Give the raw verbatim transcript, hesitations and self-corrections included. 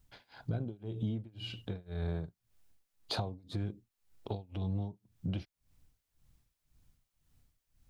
Ben de öyle iyi bir e, çalgıcı olduğumu